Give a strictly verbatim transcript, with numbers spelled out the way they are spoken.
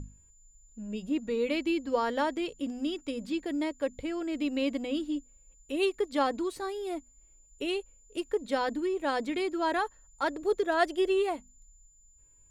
मिगी बेह्ड़े दी दोआला दे इन्नी तेजी कन्नै कट्ठे होने दी मेद नेईं ही! एह् इक जादू साहीं ऐ! एह् इक जादूई राजड़े द्वारा अद्भुत राजगीरी ऐ!